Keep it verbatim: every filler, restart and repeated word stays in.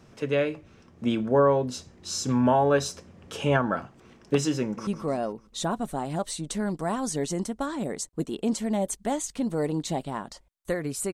Today, the world's smallest camera. This is incredible. You grow. Shopify helps you turn browsers into buyers with the internet's best converting checkout. thirty-six